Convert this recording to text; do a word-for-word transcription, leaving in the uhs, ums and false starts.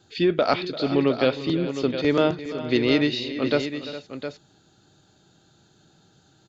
Viel beachtete Monographien zum Thema Venedig und das